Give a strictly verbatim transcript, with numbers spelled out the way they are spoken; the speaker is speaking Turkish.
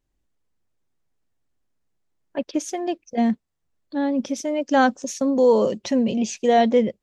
Ay, kesinlikle. Yani kesinlikle haklısın. Bu tüm ilişkilerde